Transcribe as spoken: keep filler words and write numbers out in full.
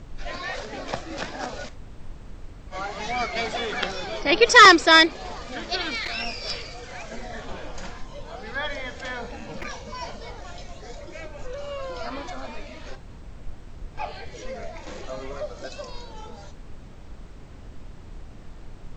Take your time, son.